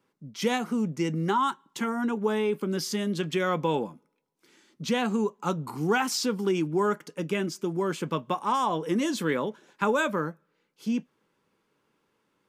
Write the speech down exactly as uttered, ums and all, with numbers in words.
Jehu did not turn away from the sins of Jeroboam. Jehu aggressively worked against the worship of Baal in Israel. However, he